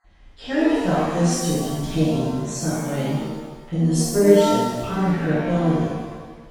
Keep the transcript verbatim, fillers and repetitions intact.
Carrie felt this to contain suffering and dispersion upon her ability